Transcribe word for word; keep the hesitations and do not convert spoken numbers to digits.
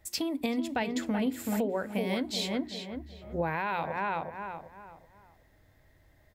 sixteen inch by twenty-four inch. Wow. Wow.